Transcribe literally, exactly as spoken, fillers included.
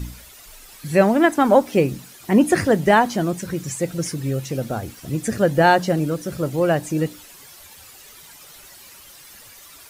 ואומרים לעצמם, אוקיי, אני צריך לדעת שאני לא צריך להתעסק בסוגיות של הבית. אני צריך לדעת שאני לא צריך לבוא להציל את